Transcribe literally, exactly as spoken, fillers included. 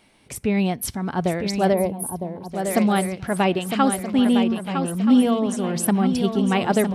experience from others, experience whether it's from others, whether someone it's providing someone house cleaning, providing house meals, or someone taking my other